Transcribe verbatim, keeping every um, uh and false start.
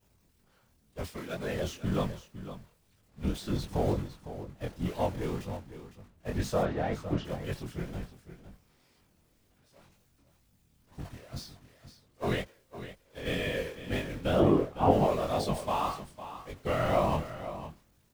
Jeg føler, at jeg skylder nutidsforhold af de oplevelser. Er det så, jeg ikke husker efterfølgende? Okay, okay. Øh, men hvad afholder dig så fra at gøre